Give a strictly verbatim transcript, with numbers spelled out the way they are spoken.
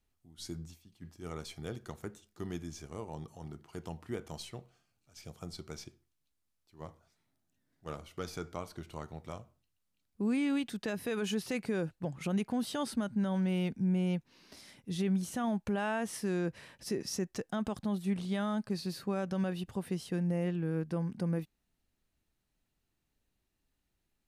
ou cette difficulté relationnelle qu'en fait, il commet des erreurs en, en ne prêtant plus attention à ce qui est en train de se passer. Tu vois ? Voilà, je ne sais pas si ça te parle, ce que je te raconte là. Oui, oui, tout à fait. Je sais que, bon, j'en ai conscience maintenant, mais, mais j'ai mis ça en place, euh, cette importance du lien, que ce soit dans ma vie professionnelle, dans, dans ma vie